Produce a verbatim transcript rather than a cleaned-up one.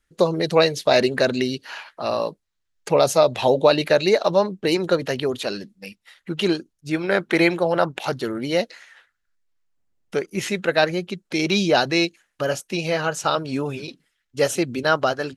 तो हमने थोड़ा इंस्पायरिंग कर ली, अ, थोड़ा सा भावुक वाली कर ली, अब हम प्रेम कविता की ओर चल लेते हैं, क्योंकि जीवन में प्रेम का होना बहुत जरूरी है। तो इसी प्रकार के कि तेरी यादें बरसती हैं हर शाम यूं ही, जैसे बिना बादल